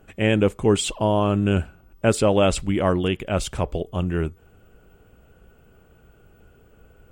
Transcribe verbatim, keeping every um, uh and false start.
And, of course, on S L S, we are Lake S Couple under